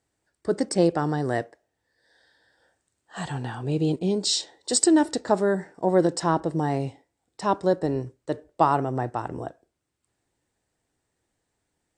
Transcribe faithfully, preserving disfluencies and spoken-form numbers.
Put the tape on my lip, I don't know, maybe an inch, just enough to cover over the top of my top lip and the bottom of my bottom lip.